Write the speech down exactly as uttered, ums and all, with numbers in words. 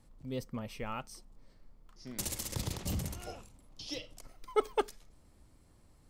missed my shots. Hmm. Oh, shit!